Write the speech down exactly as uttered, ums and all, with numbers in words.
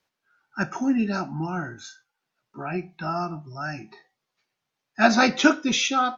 I pointed out Mars, a bright dot of light. As I took the shot,